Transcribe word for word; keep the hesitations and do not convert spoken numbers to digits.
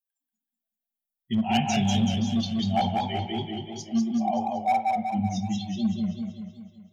Im Einzelnen ist nicht genau beregelt, was diese Beauftragung uns nicht tun.